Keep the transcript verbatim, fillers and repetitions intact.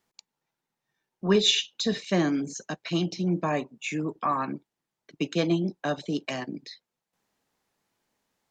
Wish to Fins, a painting by Ju On, the beginning of the end.